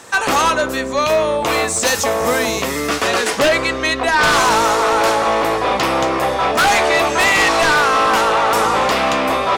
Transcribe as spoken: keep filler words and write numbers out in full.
I'd harder before we set you free, and it's breaking me down, breaking me down.